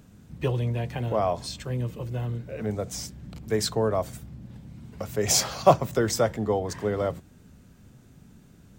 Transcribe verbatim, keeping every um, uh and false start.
building that kind of wow. string of, of them. I mean, that's they scored off a face-off. Their second goal was clearly off.